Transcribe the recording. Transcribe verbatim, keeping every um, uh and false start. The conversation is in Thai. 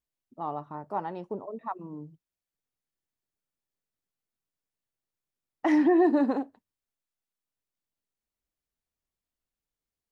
หรอเหรอคะก่อนหน้านี้คุณอ้นทำ